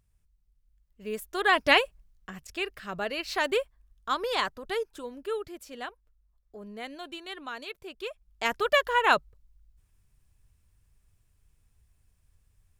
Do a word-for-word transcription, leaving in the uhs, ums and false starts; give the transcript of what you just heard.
রেস্তোরাঁটায় আজকের খাবারের স্বাদে আমি এতটাই চমকে উঠেছিলাম! অন্যান্য দিনের মানের থেকে এতটা খারাপ!